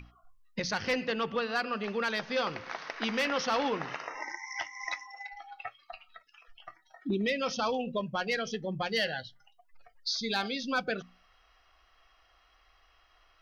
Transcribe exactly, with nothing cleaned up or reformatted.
Esa gente no puede darnos ninguna lección, y menos aún, y menos aún, compañeros y compañeras, si la misma persona